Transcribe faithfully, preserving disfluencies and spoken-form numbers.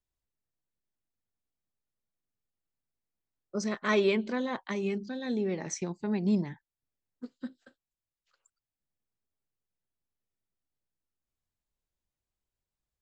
O sea, ahí entra la, ahí entra la liberación femenina.